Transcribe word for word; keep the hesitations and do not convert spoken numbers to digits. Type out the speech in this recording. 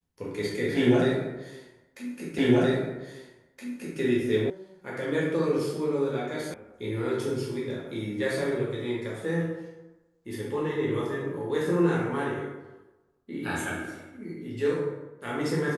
Porque es que hay Igual, gente que, que- que igual. gente que, que- que dice, "Voy a cambiar todo el suelo de la casa y no lo han hecho en su vida y ya saben lo que tienen que hacer y se ponen y lo hacen, o voy a hacer un armario. Y, Exacto. y- y yo, a mí se me hace